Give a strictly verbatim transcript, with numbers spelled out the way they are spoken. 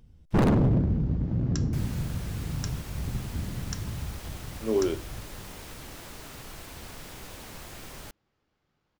Null.